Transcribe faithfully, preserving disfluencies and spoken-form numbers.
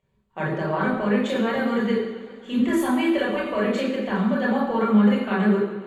அடுத்த வாரம் பரீட்சை வேற வருது. இந்த சமயத்துல போய் பரீட்சைக்கு தாமதமா போற மாதிரி கனவு.